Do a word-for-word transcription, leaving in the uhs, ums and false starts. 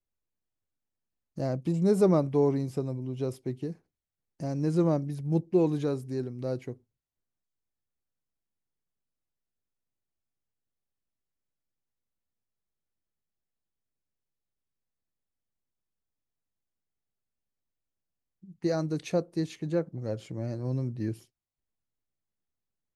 Yani biz ne zaman doğru insanı bulacağız peki? Yani ne zaman biz mutlu olacağız diyelim daha çok. Bir anda çat diye çıkacak mı karşıma, yani onu mu diyorsun?